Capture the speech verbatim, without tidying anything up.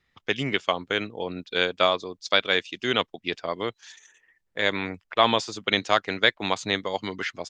nach Berlin gefahren bin und äh, da so zwei, drei, vier Döner probiert habe. Ähm, klar machst du es über den Tag hinweg und machst nebenbei auch immer ein bisschen was